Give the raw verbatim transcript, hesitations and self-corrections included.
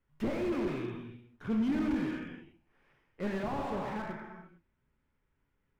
daily community. And it also happened